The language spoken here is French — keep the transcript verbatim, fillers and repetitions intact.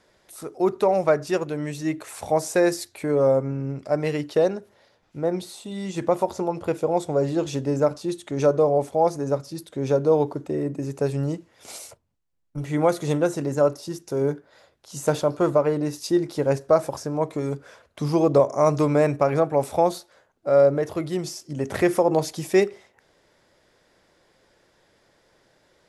Autant, on va dire, de musique française que euh, américaine. Même si j'ai pas forcément de préférence, on va dire, j'ai des artistes que j'adore en France, des artistes que j'adore aux côtés des États-Unis. Et puis moi, ce que j'aime bien, c'est les artistes euh, qui sachent un peu varier les styles, qui restent pas forcément que toujours dans un domaine. Par exemple, en France, euh, Maître Gims, il est très fort dans ce qu'il fait,